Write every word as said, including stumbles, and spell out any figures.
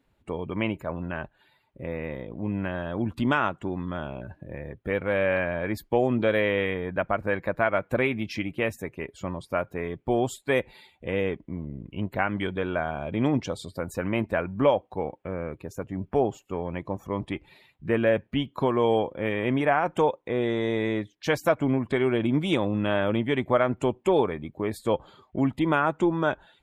domenica un, eh, un ultimatum eh, per eh, rispondere da parte del Qatar a tredici richieste che sono state poste eh, in cambio della rinuncia sostanzialmente al blocco eh, che è stato imposto nei confronti del piccolo eh, Emirato. E c'è stato un ulteriore rinvio, un, un rinvio di quarantotto ore di questo ultimatum